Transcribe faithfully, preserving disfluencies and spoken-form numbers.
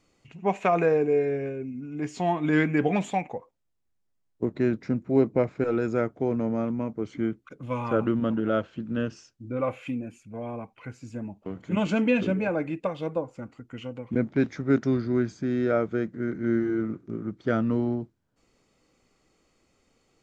Je peux pas faire les, les, les sons, les, les bons sons, quoi. Ok, tu ne pourrais pas faire les accords normalement parce que ça Voilà. demande de la fitness. De la finesse, voilà, précisément. Ok, Sinon, j'aime bien, je j'aime bien vois. la guitare, j'adore. C'est un truc que j'adore. Mais peut-être tu peux toujours essayer avec euh, euh, le piano.